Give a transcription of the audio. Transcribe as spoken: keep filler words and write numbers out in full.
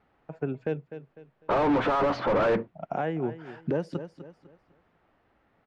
في الفيلم. اه، ام شعر اصفر، ايوه. ايوه، ده يس.